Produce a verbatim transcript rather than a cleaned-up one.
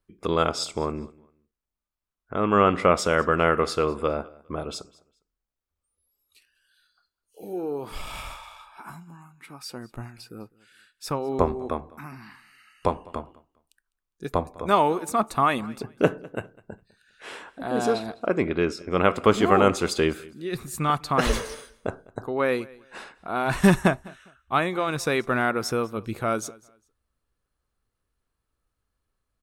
the last one. Almiron Trossard, Bernardo Silva, Maddison. Oh, Almiron Trossard, Bernardo Silva. So, bum, bum, bum, bum. It, bum, bum. No, it's not timed. uh, is it? I think it is. I'm going to have to push no, you for an answer, Steve. It's not timed. Go away. Uh, I'm going to say Bernardo Silva because